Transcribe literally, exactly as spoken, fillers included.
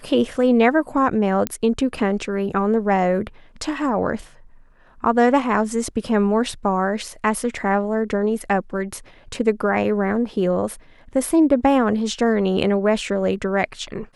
Keighley never quite melts into country on the road to Haworth, although the houses become more sparse as the traveller journeys upwards to the grey round hills that seem to bound his journey in a westerly direction.